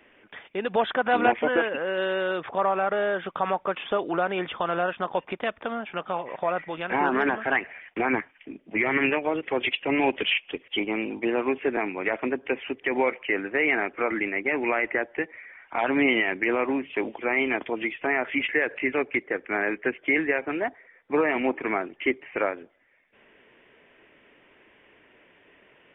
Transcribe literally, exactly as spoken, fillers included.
Endi boshqa davlatlar fuqarolari shu qamoqqa tushsa, ularning elchixonalari shunaqa olib ketyaptimi? Shunaqa holat bo'lgani? Ha, mana qarang. Mana bu yonimda hozir Tojikistonda o'tirishibdi. Keyin Belorussiyadan bor. Yaqinda bitta sudga borib keldi-da, yana Pralinaga. Ular aytayapti, Armeniya, Belorussiya, Ukraina, Tojikiston yaxshi ishlayapti, tez olib ketyapti. Mana bittasi keldi yaqinda, birov ham o'tirmadi, ketdi sirasi.